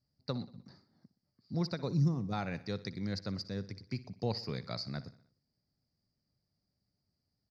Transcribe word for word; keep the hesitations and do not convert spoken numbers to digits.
Mutta muistaako ihan väärin, että jotenkin myös tämmöistä jotenkin pikkupossujen kanssa näitä